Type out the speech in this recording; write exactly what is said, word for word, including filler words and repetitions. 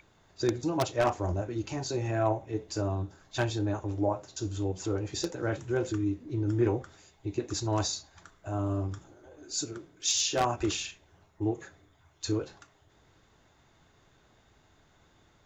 So there's not much alpha on that, but you can see how it um, changes the amount of light that's absorbed through. And if you set that relatively in the middle, you get this nice um, sort of sharpish look to it.